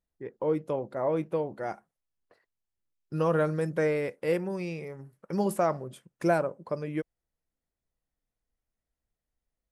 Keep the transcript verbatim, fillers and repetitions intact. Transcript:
que hoy toca, hoy toca. No, realmente es muy, me gustaba mucho. Claro, cuando yo